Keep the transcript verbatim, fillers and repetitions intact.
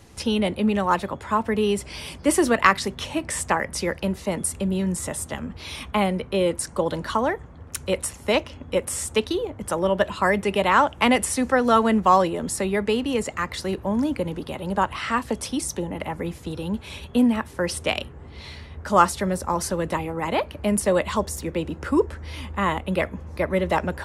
and immunological properties. This is what actually kickstarts your infant's immune system. And it's golden color, it's thick, it's sticky, it's a little bit hard to get out, and it's super low in volume. So your baby is actually only going to be getting about half a teaspoon at every feeding in that first day. Colostrum is also a diuretic, and so it helps your baby poop uh, and get, get rid of that mucosa